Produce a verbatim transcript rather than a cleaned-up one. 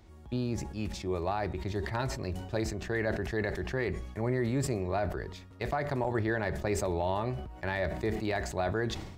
Bees eat you alive because you're constantly placing trade after trade after trade. And when you're using leverage, if I come over here and I place a long and I have fifty X leverage,